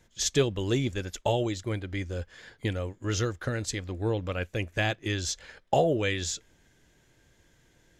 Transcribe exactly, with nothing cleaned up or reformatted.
still believe that it's always going to be the, you know, reserve currency of the world, but I think that is always